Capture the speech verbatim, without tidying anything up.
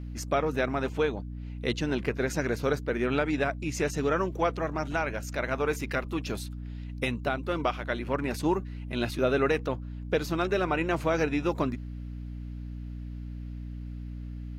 disparos de arma de fuego, hecho en el que tres agresores perdieron la vida y se aseguraron cuatro armas largas, cargadores y cartuchos. En tanto, en Baja California Sur, en la ciudad de Loreto, personal de la Marina fue agredido con